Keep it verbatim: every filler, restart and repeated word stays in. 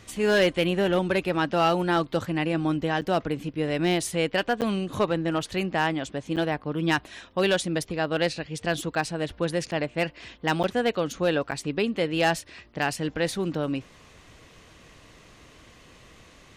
Ha sido detenido el hombre que mató a una octogenaria en Monte Alto a principio de mes. Se trata de un joven de unos treinta años, vecino de A Coruña. Hoy los investigadores registran su casa después de esclarecer la muerte de Consuelo, casi veinte días tras el presunto homicidio.